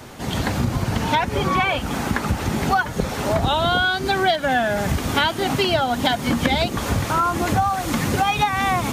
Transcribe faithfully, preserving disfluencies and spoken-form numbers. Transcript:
Captain Jake. What? We're on the river. How's it feel, Captain Jake? Um, we're going straight ahead.